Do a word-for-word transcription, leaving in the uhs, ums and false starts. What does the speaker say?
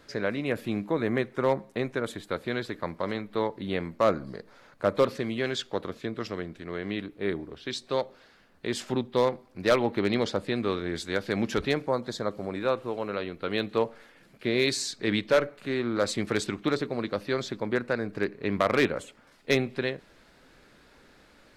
en la línea cinco de metro entre las estaciones de Campamento y Empalme, catorce millones cuatrocientos noventa y nueve mil euros. Esto es fruto de algo que venimos haciendo desde hace mucho tiempo, antes en la comunidad, luego en el ayuntamiento, que es evitar que las infraestructuras de comunicación se conviertan entre, en barreras entre